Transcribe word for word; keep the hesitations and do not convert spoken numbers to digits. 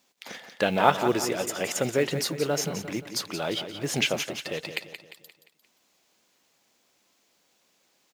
Danach wurde sie als Rechtsanwältin zugelassen und blieb zugleich wissenschaftlich tätig.